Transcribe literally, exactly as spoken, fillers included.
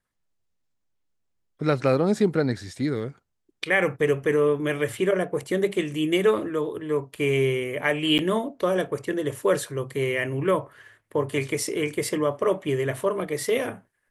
Pues los ladrones siempre han existido, ¿eh? Claro, pero, pero me refiero a la cuestión de que el dinero lo, lo que alienó toda la cuestión del esfuerzo, lo que anuló, porque el que, se- el que se lo apropie de la forma que sea